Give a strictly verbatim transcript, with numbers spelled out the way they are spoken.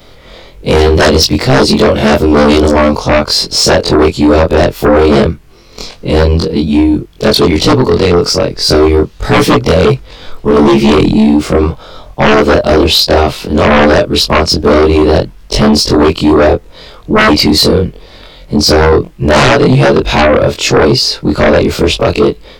And that is because you don't have a million alarm clocks set to wake you up at four a.m. And you that's what your typical day looks like. So your perfect day will alleviate you from all of that other stuff and all that responsibility that tends to wake you up way too soon. And so now that you have the power of choice, we call that your first bucket,